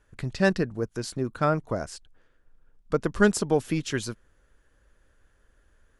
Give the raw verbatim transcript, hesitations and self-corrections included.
contented with this new conquest. But the principal features of